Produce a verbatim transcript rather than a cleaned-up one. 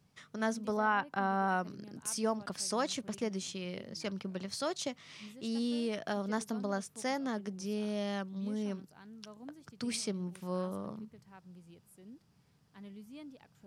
У нас была э, съемка в Сочи, последующие съемки были в Сочи, и э, у нас там была сцена, где мы тусим в